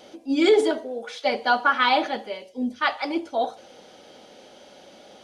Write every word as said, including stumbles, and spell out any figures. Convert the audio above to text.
Ilse Hochstetter verheiratet und hat eine Tochter.